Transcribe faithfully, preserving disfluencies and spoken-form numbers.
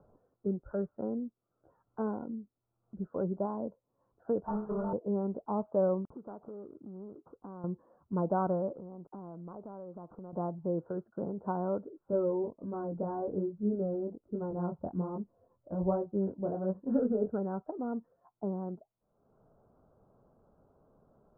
in person um, before he died, before he passed away. And also, we got to meet um, my daughter, and uh, my daughter is actually my dad's very first grandchild. So my dad is remarried to my now stepmom, or was, whatever, remarried to my now stepmom, and